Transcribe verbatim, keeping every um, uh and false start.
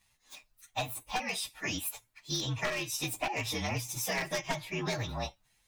As parish priest, he encouraged his parishioners to serve their country willingly.